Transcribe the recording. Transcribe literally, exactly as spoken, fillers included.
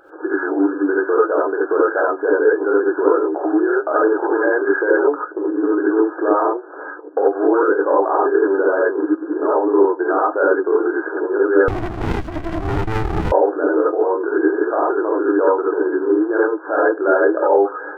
Mit der ganz gerne intellektuellen Kurie eine kohärente Stellung in diesem Bildungsplan, obwohl es auch andere Seiten gibt, die genauso benachteiligt oder diskriminiert werden. Ausländer und es ist natürlich auch, dass in den Medien zeitgleich auch